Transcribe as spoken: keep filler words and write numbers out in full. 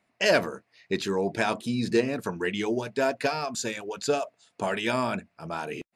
ever. It's your old pal Keys Dan from radio what dot com saying what's up, party on, I'm out of here.